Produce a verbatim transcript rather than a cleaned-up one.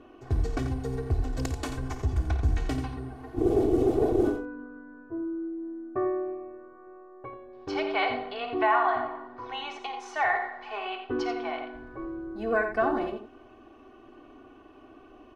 Ticket invalid. Please insert paid ticket. You are going